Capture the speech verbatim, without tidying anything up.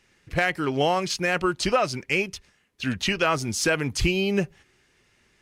Packer long snapper, two thousand eight through two thousand seventeen.